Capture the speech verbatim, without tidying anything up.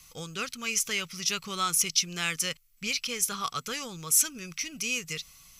on dört Mayıs'ta yapılacak olan seçimlerde bir kez daha aday olması mümkün değildir.